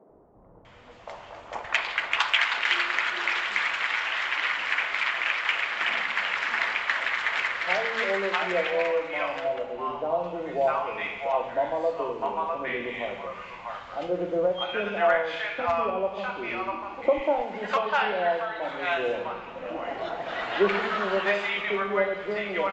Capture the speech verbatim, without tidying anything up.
Under the direction of Shakti Alapati, sometimes referred to as Mummy Boy. This evening we're going to take you on a journey